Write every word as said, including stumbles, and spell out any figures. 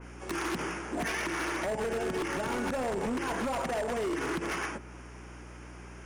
Over there, down go. Do not drop that wave.